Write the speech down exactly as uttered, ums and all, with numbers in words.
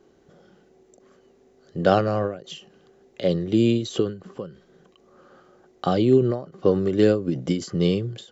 Danaraj and Lee Shu Fen are you not familiar with these names?